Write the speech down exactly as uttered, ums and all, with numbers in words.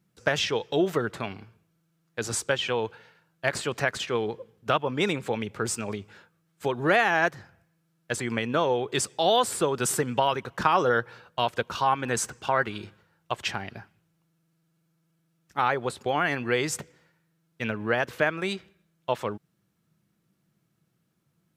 special overtone, has a special extra-textual double meaning for me personally. For red, as you may know, is also the symbolic color of the Communist Party of China. I was born and raised in a red family of a